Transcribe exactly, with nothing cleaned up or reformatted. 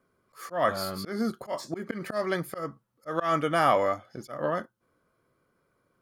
Christ, um, this is quite. We've been travelling for around an hour. Is that right?